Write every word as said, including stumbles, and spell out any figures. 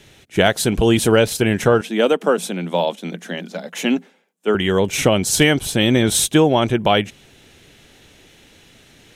Jackson police arrested and charged the other person involved in the transaction. thirty-year-old Sean Sampson is still wanted by